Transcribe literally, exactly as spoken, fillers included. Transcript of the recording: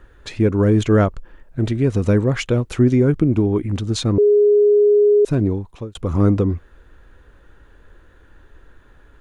He had raised her up, and together they rushed out through the open door into the sun. Nathaniel close behind them.